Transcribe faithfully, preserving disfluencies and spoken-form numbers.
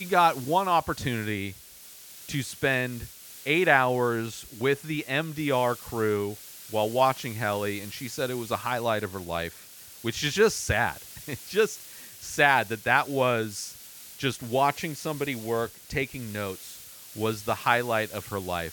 we got one opportunity to spend eight hours with the M D R crew while watching Heli, and she said it was a highlight of her life, which is just sad. It's just sad that that was just watching somebody work, taking notes, was the highlight of her life.